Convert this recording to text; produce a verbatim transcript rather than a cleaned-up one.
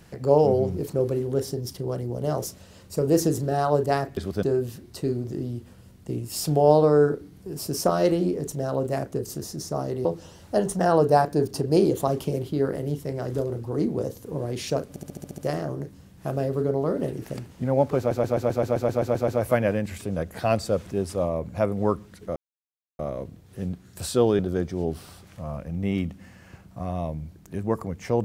a goal mm-hmm. if nobody listens to anyone else. So this is maladaptive to the, the smaller society, it's maladaptive to society, and it's maladaptive to me. If I can't hear anything I don't agree with or I shut down, how am I ever going to learn anything? You know, one place I, I, I, I, I, I find that interesting, that concept, is uh, having worked uh, uh, in facility individuals uh, in need, um, is working with children.